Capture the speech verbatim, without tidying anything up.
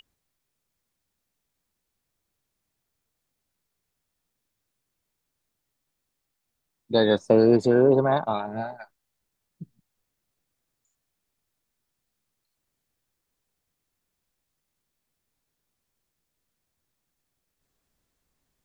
เดี๋ยวจะซื้อซื้อใช่ไหมอ่า